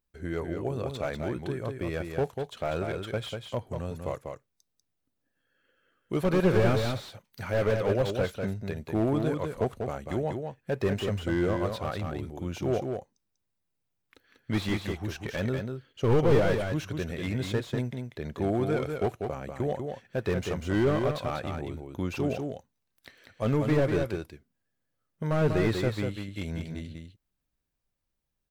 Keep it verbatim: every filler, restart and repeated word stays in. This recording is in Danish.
høre ordet og tager imod det og bære frugt tredive, halvtreds og hundrede folk. Ud fra dette vers har jeg valgt overskriften Den gode og frugtbare jord af dem, som hører og tager imod Guds ord. Hvis I ikke kan huske andet, så håber jeg, at I husker den her ene sætning, Den gode og frugtbare jord af dem, som hører og tager imod Guds ord. Og nu vil jeg ved det. Hvor meget læser vi egentlig?